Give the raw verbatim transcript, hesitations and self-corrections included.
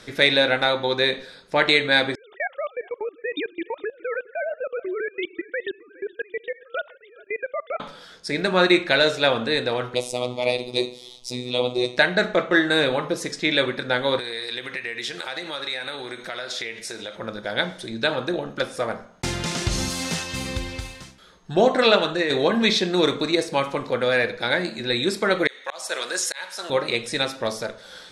ஃபைவ்ல ரன் ஆக போகுது. Forty eight mega pixel so இந்த மாதிரி கலர்ஸில் வந்து இந்த ஒன் ப்ளஸ் செவன் வர இருக்குது. ஸோ இதில் வந்து தண்டர் பர்பிள்னு ஒன் ப்ளஸ் சிக்ஸ்டீனில் விட்டுருந்தாங்க ஒரு லிமிடெட் எடிஷன், அதே மாதிரியான ஒரு கலர் ஷேட்ஸ் இதில் கொண்டு வந்திருக்காங்க. ஸோ இதுதான் வந்து ஒன் ப்ளஸ் செவன். மோட்டோரோலா வந்து ஒன் விஷன் ஒரு புதிய ஸ்மார்ட் ஃபோன் கொண்டு வர இருக்காங்க. இதில் யூஸ் பண்ணக்கூடிய ப்ராசஸர் வந்து சாம்சங்கோட எக்ஸினாஸ் ப்ராசஸர்.